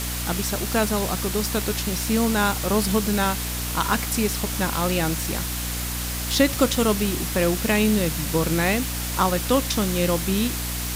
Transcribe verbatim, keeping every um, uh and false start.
aby sa ukázalo ako dostatočne silná, rozhodná a akcieschopná aliancia. Všetko, čo robí pre Ukrajinu, je výborné, ale to, čo nerobí,